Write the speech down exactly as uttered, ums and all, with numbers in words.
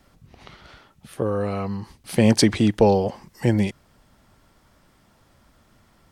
for um, fancy people in the